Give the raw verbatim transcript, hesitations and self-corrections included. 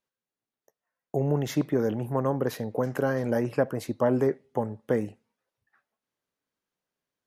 Un municipio del mismo nombre se encuentra en la isla principal de Pohnpei.